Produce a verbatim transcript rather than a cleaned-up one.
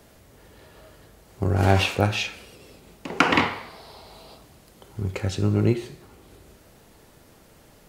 or a harsh flash. And catch it underneath.